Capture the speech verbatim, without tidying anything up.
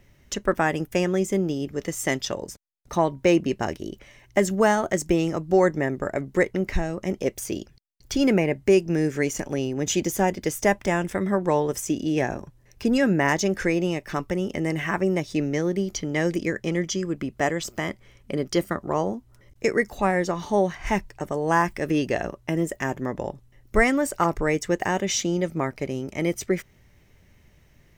to providing families in need with essentials called Baby Buggy, as well as being a board member of Brit and Co. and Ipsy. Tina made a big move recently when she decided to step down from her role of C E O. Can you imagine creating a company and then having the humility to know that your energy would be better spent in a different role? It requires a whole heck of a lack of ego and is admirable. Brandless operates without a sheen of marketing, and its ref-